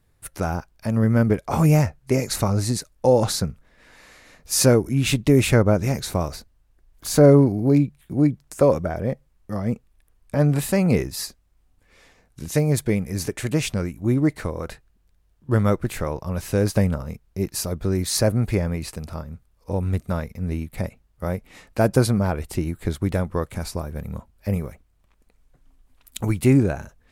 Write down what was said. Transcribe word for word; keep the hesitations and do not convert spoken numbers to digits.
that and remembered, oh yeah, The X-Files is awesome. So you should do a show about The X-Files. So we we thought about it, right? And the thing is, the thing has been, is that traditionally we record Remote Patrol on a Thursday night. It's, I believe, seven p.m. Eastern Time or midnight in the U K, right? That doesn't matter to you because we don't broadcast live anymore. Anyway, we do that